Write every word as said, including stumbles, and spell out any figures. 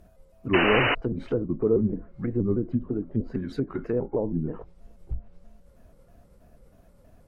Le roi Stanislas de Pologne lui donne le titre de conseiller secrétaire ordinaire.